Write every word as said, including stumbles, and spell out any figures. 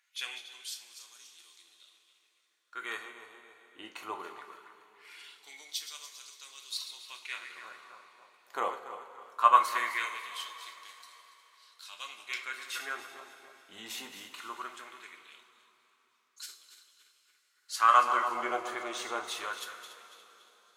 장목금 스무 다발이 일억입니다. 그게 이 킬로그램이고요. 공공칠 가방 가득 담아도 삼억밖에 안 들어가니까. 그럼 가방 세 개하고도 쇼핑백. 가방 무게까지 치면 이십이 킬로그램 정도 되겠네요. 그... 사람들 붐비는 퇴근 시간 지하철.